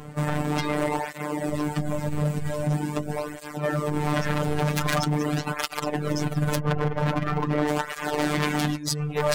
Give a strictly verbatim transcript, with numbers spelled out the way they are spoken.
Using it